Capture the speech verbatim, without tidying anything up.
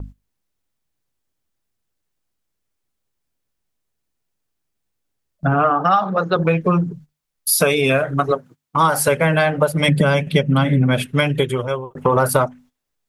हाँ हाँ, मतलब बिल्कुल सही है। मतलब हाँ, सेकंड हैंड बस में क्या है कि अपना इन्वेस्टमेंट जो है वो थोड़ा सा